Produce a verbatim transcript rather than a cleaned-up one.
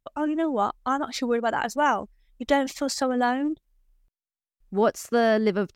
oh, you know what? I'm actually worried about that as well. You don't feel so alone. What's the live of